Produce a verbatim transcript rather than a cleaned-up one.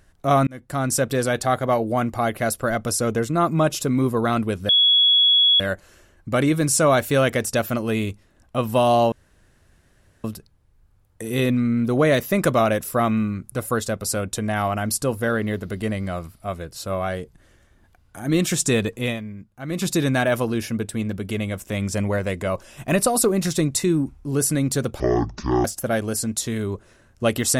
Uh, and the concept is I talk about one podcast per episode. There's not much to move around with there. But even so, I feel like it's definitely evolved in the way I think about it from the first episode to now, and I'm still very near the beginning of, of it. So I, I'm interested in I'm interested in that evolution between the beginning of things and where they go. And it's also interesting too, listening to the podcast that I listen to, like you're saying,